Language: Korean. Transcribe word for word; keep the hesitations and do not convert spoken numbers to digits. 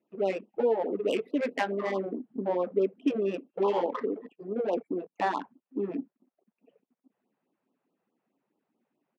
있고, 우리가 입술을 닦는 뭐 냅킨이 있고, 종류가 있으니까, 음.